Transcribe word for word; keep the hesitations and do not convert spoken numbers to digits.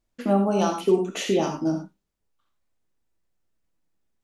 为什么要喂羊皮，我不吃羊呢？